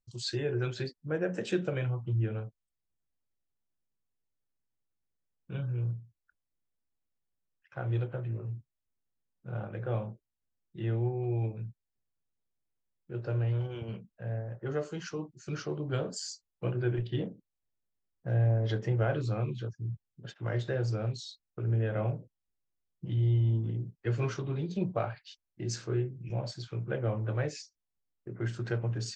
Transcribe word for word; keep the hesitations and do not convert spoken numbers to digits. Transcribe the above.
Pulseiras, eu não sei, se- mas deve ter tido também no Rock in Rio, né? Uhum. Camila Cabello. Ah, legal. Eu, eu também, é, eu já fui, em show, fui no show do Guns, quando teve aqui. É, já tem vários anos, já tem acho que mais de dez anos, foi no Mineirão. E eu fui no show do Linkin Park. Esse foi, nossa, isso foi muito legal, ainda mais depois de tudo que aconteceu.